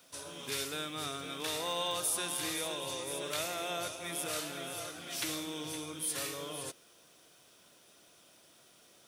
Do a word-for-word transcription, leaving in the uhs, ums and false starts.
دل من واسه زیارت میزنه شور سلام.